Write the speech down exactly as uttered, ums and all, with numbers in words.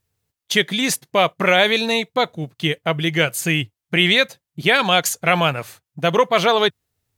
Чек-лист по правильной покупке облигаций. Привет, я Макс Романов. Добро пожаловать